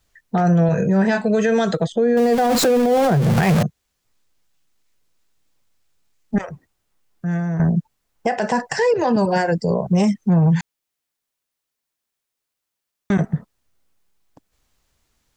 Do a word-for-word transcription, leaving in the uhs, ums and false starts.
あの、よんひゃくごじゅうまんとかそういう値段するものなんじゃないの？うん。うん。やっぱ高いものがあるとね。うん。うん。